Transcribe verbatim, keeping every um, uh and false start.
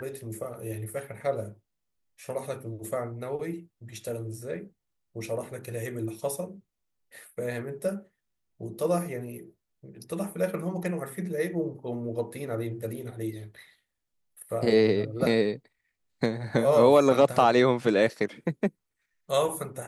طريقة المفاعل، يعني في آخر حلقة شرح لك المفاعل النووي بيشتغل إزاي، وشرح لك العيب اللي حصل، فاهم أنت؟ واتضح يعني، اتضح في الآخر إن هم كانوا عارفين العيب ومغطيين عليه، مدارين عليه يعني. فلا. اه هو اللي فانت غطى عليهم في الاخر. اه فانت